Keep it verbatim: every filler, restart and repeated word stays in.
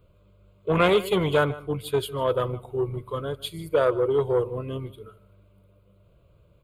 اونایی که میگن پول چشم آدمو کور میکنه چیزی درباره هورمون نمیدونن.